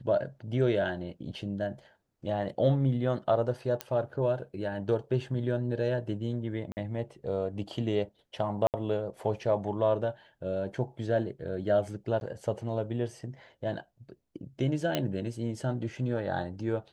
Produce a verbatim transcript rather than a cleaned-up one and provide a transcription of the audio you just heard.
Ba- diyor yani içinden. Yani on milyon arada fiyat farkı var. Yani dört beş milyon liraya dediğin gibi Mehmet, e, Dikili, Çandarlı, Foça buralarda e, çok güzel e, yazlıklar satın alabilirsin. Yani deniz aynı deniz. İnsan düşünüyor yani diyor